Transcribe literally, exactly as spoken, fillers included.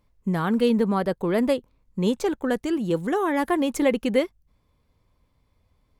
நான்கைந்து மாத குழந்தை நீச்சல் குளத்தில் எவ்ளோ அழகா நீச்சல் அடிக்குது.